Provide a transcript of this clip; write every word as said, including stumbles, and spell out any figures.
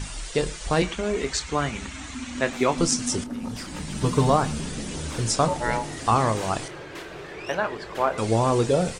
Yet Plato explained that the opposites of things look alike, and somehow are alike, and that was quite a while ago.